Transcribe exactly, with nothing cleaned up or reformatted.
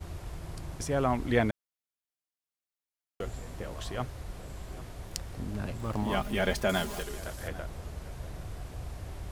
Siellä on lienne teoksia. Näin varmaan. Ja järjestää näyttelyitä heitä